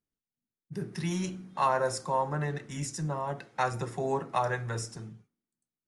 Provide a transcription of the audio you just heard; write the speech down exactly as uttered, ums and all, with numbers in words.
The three are as common in Eastern art as the four are in Western.